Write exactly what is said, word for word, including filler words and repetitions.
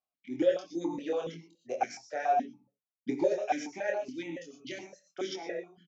You don't go beyond the askari, because askari is going to just torture you